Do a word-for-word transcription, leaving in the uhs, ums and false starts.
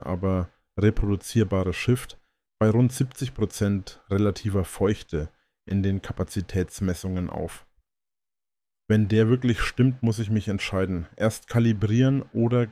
aber reproduzierbare Shift bei rund siebzig Prozent relativer Feuchte in den Kapazitätsmessungen auf. Wenn der wirklich stimmt, muss ich mich entscheiden, erst kalibrieren oder